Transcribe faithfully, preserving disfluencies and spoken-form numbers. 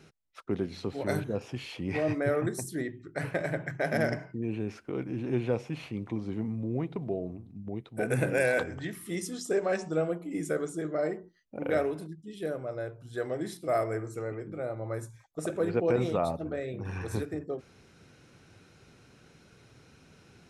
Escolha de Sofia, eu já assisti. Com a Meryl Streep. Eu já escolhi, eu já assisti, inclusive, muito bom, muito bom É mesmo. difícil ser mais drama que isso. Aí você vai pro É, Garoto de Pijama, né? Pijama listrado, aí você vai ver drama. Mas você pode ir mas é pro Oriente pesado. também. Você já tentou